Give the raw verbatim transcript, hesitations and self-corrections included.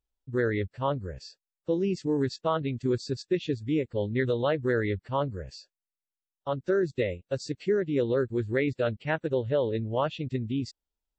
Library of Congress. Police were responding to a suspicious vehicle near the Library of Congress. On Thursday, a security alert was raised on Capitol Hill in Washington, D C